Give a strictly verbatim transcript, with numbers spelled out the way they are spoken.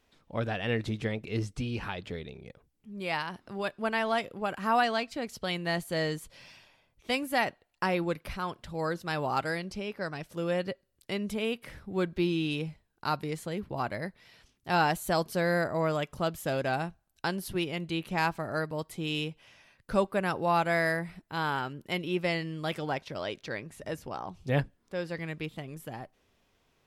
or that energy drink is dehydrating you. Yeah. What, when I like what, how I like to explain this is things that I would count towards my water intake or my fluid intake would be obviously water, uh, seltzer or like club soda, unsweetened decaf or herbal tea, coconut water, um, and even like electrolyte drinks as well. Yeah. Those are going to be things that